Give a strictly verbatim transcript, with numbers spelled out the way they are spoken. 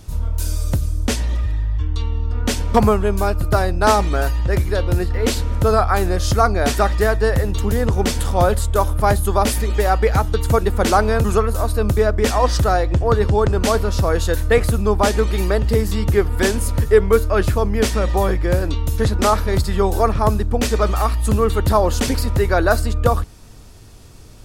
Kommen wir mal zu deinem Namen. Der Gegner bin nicht ich, sondern eine Schlange, sagt der, der in Turnieren rumtrollt. Doch weißt du, was die B R B-Updates von dir verlangen? Du solltest aus dem B R B aussteigen, ohne hohlende Mäuserscheuche. Denkst du nur, weil du gegen Mentesi gewinnst? Ihr müsst euch von mir verbeugen. Schlechte Nachricht, die Joron haben die Punkte beim acht zu null vertauscht. Pixie, Digga, lass dich doch